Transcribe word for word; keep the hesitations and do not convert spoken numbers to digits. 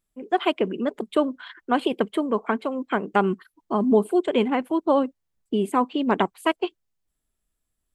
rất hay kiểu bị mất tập trung. Nó chỉ tập trung được khoảng trong khoảng tầm uh, một phút cho đến hai phút thôi. Thì sau khi mà đọc sách ấy